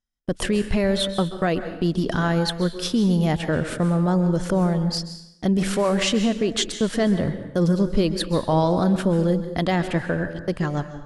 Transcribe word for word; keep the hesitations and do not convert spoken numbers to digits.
but three pairs of bright, beady eyes were keening at her from among the thorns, and before she had reached the fender, the little pigs were all unfolded and after her at the gallop.